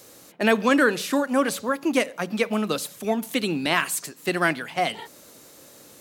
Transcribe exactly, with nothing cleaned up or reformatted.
And I wonder in short notice where I can get I can get one of those form-fitting masks that fit around your head.